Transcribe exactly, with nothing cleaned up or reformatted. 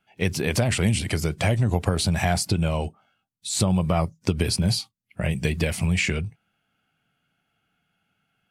it's it's actually interesting because the technical person has to know some about the business, right? They definitely should.